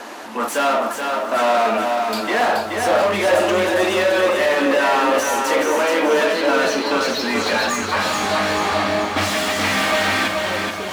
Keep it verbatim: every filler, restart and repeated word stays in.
What's up? What's up? Um, yeah, yeah. So I hope you guys enjoyed the video, and um, let's take it away with uh, some close-ups of these guys.